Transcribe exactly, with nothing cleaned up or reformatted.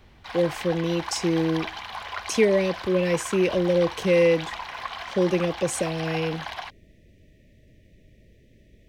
or for me to tear up when I see a little kid holding up a sign.